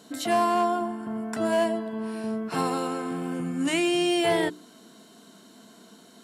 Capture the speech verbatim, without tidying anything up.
chocolate, holly and